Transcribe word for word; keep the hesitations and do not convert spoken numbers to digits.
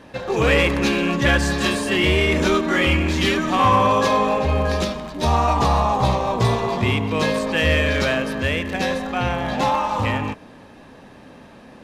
Waiting just to see who brings you home. People stare as they pass by.